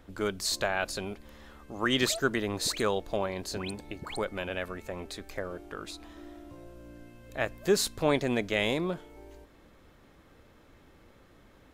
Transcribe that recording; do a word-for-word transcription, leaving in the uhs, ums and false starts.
good stats and redistributing skill points and equipment and everything to characters. At this point in the game,